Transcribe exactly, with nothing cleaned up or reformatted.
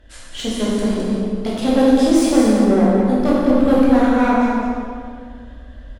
Je souhaiterais qu'elle kiss you anymore and don't be break my heart.